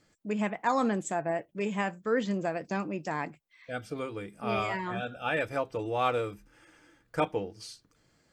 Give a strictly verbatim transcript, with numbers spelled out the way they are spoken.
we have elements of it. We have versions of it, don't we, Doug? Absolutely. Yeah. Uh, and I have helped a lot of couples